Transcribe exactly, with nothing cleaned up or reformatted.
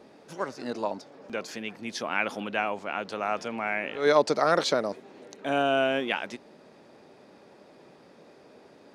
wordt het in het land? Dat vind ik niet zo aardig om me daarover uit te laten, maar... Wil je altijd aardig zijn dan? Uh, ja, dit...